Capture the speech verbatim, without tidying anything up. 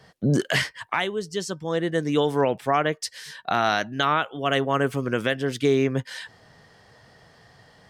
I was disappointed in the overall product. Uh, not what I wanted from an Avengers game.